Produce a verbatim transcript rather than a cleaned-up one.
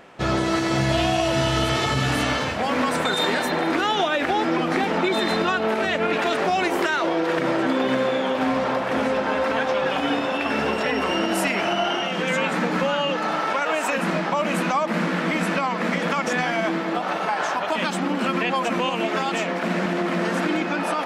Pokaż mu, żeby położył.